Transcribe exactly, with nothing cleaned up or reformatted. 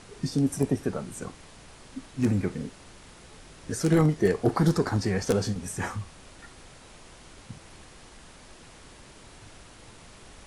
一緒に連れてきてたんですよ。郵便局に。で、それを見て送ると勘違いしたらしいんですよ。